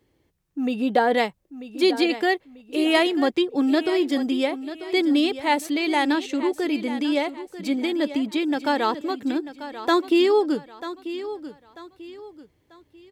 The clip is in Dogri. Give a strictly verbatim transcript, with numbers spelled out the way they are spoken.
मिगी डर ऐ जे जेकर एआई मती उन्नत होई जंदी ऐ ते नेहे फैसले लैना शुरू करी दिंदी ऐ जिं'दे नतीजे नकारात्मक न, तां केह् होग?